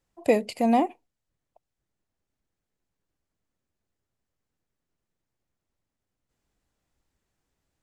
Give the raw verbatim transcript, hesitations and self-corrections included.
terapêutica, né?